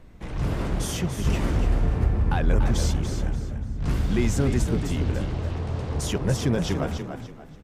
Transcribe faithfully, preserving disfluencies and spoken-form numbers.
Survécu à l'impossible. Les indestructibles. Sur National Geographic.